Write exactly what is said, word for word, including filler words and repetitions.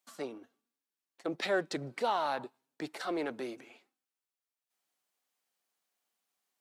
nothing compared to God becoming a baby.